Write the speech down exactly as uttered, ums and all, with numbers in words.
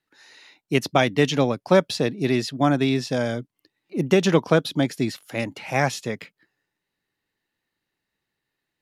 It's by Digital Eclipse. It, it is one of these, uh, Digital Eclipse makes these fantastic